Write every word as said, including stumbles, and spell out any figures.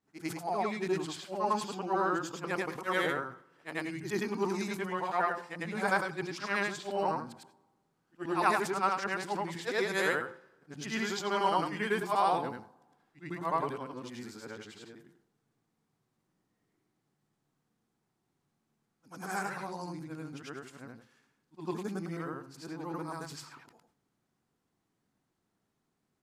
If all you did was form some words put them together, and you didn't believe in your heart, and you haven't been transformed, your life is not transformed, you stay there, and Jesus went on, you didn't follow him. We probably don't know Jesus as your Savior. No matter how long you've been in the church, friend, look in the mirror and say, Lord, I'm not a disciple.